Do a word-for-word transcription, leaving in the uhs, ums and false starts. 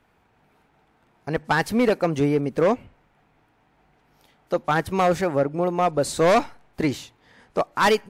અને પાંચમી રકમ જોઈએ મિત્રો, તો પાંચમાં આવશે વર્ગમૂળમાં બસો ત્રીસ। તો આ રીતના